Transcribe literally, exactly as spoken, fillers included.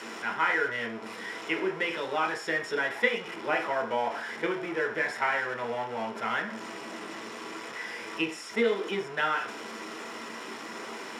to hire him, it would make a lot of sense, and I think, like Harbaugh, it would be their best hire in a long, long time. It still is not